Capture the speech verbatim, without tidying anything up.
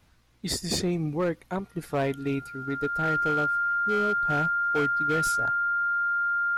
Is the same work amplified later with the title of Europa Portuguesa?